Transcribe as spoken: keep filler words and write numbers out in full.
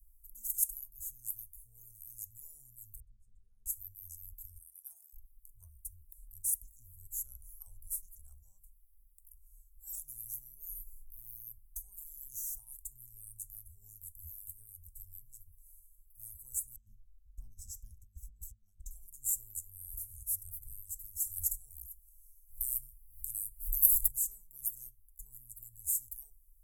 at least establishes that Horth is known in thirteenth century Iceland as a killer and an outlaw. Right. And speaking of which, uh, how does he get outlawed? Well, the usual way. Uh, Torvi is shocked when he learns about Horth's behavior and the killings, and uh, of course we probably suspect that he threw a few I told you so's around yes, for Perry's case against Horth. And, you know, if the concern was that Torvi was going to seek out